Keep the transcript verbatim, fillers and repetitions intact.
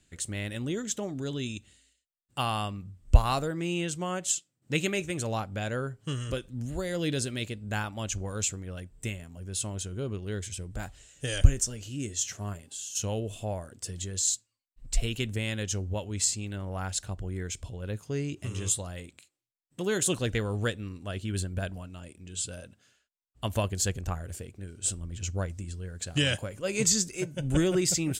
man, and lyrics don't really um, bother me as much. They can make things a lot better, mm-hmm. but rarely does it make it that much worse for me. Like, damn, like this song is so good, but the lyrics are so bad. Yeah. But it's like he is trying so hard to just take advantage of what we've seen in the last couple years politically, and mm-hmm. just like the lyrics look like they were written like he was in bed one night and just said, "I'm fucking sick and tired of fake news, and let me just write these lyrics out yeah. real quick." Like, it just it really seems